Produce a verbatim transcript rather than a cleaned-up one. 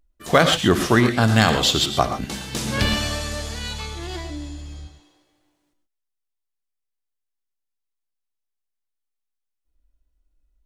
Request your free analysis button.